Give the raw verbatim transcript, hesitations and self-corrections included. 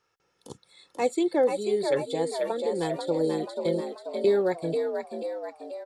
I think our I views think our are just fundamentally and irreconcilable.